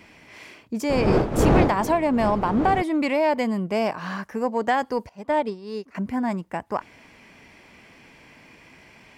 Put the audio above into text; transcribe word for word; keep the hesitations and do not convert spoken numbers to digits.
이제 집을 나서려면 만발의 준비를 해야 되는데 아 그거보다 또 배달이 간편하니까 또